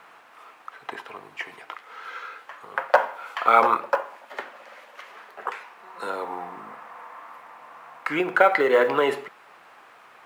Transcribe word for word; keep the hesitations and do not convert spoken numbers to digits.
С этой стороны ничего нет. А, а, Квин Катлери одна из